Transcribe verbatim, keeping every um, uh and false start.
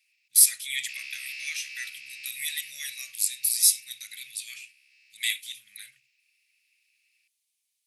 o saquinho de papel embaixo, aperta o botão e ele moe lá duzentos e cinquenta gramas, eu acho. Ou meio quilo, não lembro.